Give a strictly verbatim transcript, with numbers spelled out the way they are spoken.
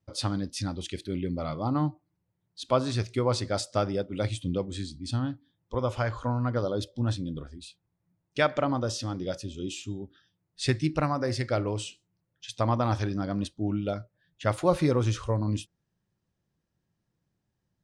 κάτσαμε έτσι να το σκεφτούμε λίγο παραπάνω. Σπάζει σε δύο βασικά στάδια, τουλάχιστον το που συζητήσαμε. Πρώτα φάει χρόνο να καταλάβεις πού να συγκεντρωθείς. Ποια πράγματα είναι σημαντικά στη ζωή σου, σε τι πράγματα είσαι καλός, και σταμάτα να θέλεις να κάνεις πουλά. Και αφού αφιερώσεις χρόνο